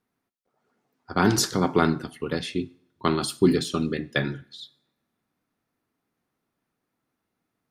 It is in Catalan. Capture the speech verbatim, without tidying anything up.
Abans que la planta floreixi, quan les fulles són ben tendres.